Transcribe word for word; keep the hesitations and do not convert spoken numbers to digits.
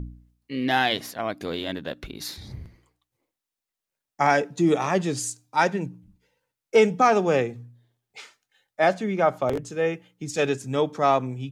Nice. I like the way you ended that piece. I, dude, I just, I've been, and by the way, after he got fired today, he said it's no problem. He